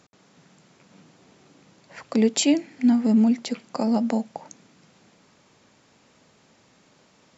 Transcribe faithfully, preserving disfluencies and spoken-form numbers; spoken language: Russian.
включи новый мультик колобок